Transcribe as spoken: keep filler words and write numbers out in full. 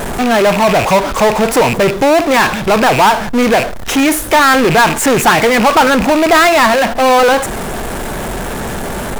ยังไงแล้วพอแบบเขาเขาเขาสวมไปปุ๊บเนี่ยแล้วแบบว่ามีแบบคิสกันหรือแบบสื่อสารกันเนี่ยเพราะตอนนั้นพูดไม่ได้ไงเออแล้ว